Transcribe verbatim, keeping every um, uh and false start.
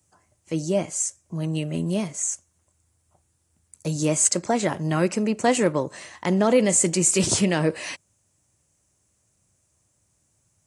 for yes when you mean yes. A yes to pleasure. No can be pleasurable, and not in a sadistic, you know,